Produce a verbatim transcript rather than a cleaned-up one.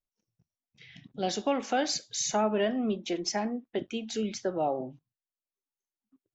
Les golfes s'obren mitjançant petits ulls de bou.